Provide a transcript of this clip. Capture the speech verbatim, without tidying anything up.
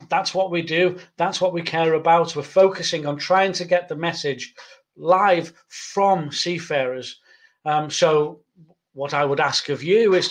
That's what we do. That's what we care about. We're focusing on trying to get the message live from seafarers. Um, so what I would ask of you is